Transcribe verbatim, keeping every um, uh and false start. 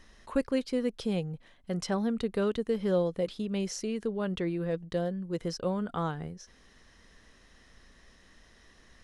quickly to the king, and tell him to go to the hill, that he may see the wonder you have done with his own eyes."